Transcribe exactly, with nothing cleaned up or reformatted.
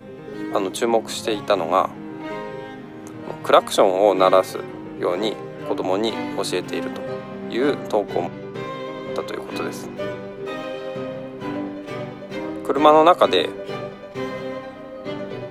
あの注目していたのが、クラクションを鳴らすように子供に教えているという投稿もあったということです。車の中で